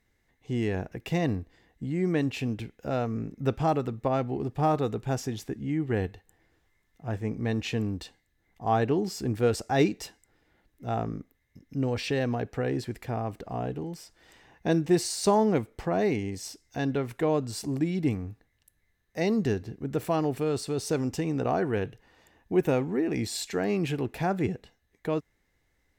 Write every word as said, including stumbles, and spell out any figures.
here. Ken, you mentioned um, the part of the Bible, the part of the passage that you read, I think mentioned idols in verse eight, um, nor share my praise with carved idols. And this song of praise and of God's leading ended with the final verse, verse seventeen that I read, with a really strange little caveat. God,